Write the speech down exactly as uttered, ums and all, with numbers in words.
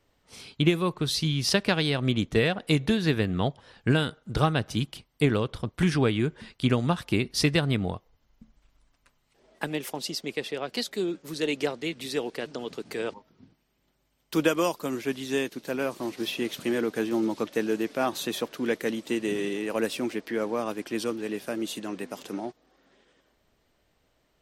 Il évoque aussi sa carrière militaire et deux événements, l'un dramatique et l'autre plus joyeux, qui l'ont marqué ces derniers mois. Amel Francis Mekachera, qu'est-ce que vous allez garder du zéro quatre dans votre cœur ? Tout d'abord, comme je disais tout à l'heure quand je me suis exprimé à l'occasion de mon cocktail de départ, c'est surtout la qualité des relations que j'ai pu avoir avec les hommes et les femmes ici dans le département.